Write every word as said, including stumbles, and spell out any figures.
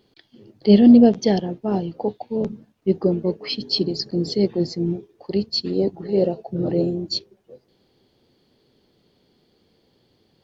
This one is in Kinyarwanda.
rero niba byarabaye koko bigomba gushyikirizwa inzego zimukuriye guhera ku murenge